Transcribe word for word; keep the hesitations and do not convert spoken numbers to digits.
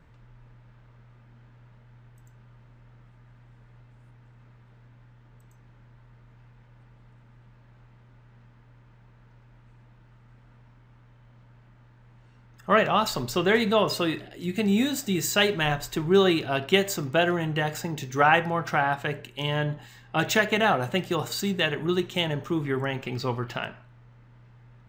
All right, awesome. So there you go. So you can use these sitemaps to really uh, get some better indexing, to drive more traffic, and uh, check it out. I think you'll see that it really can improve your rankings over time.